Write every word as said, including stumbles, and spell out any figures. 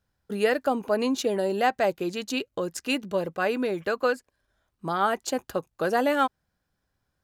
Courier कंपनीन शेणयल्ल्या पॅकेजीची अचकीत भरपाई मेळटकच मातशें थक्क जालें हांव.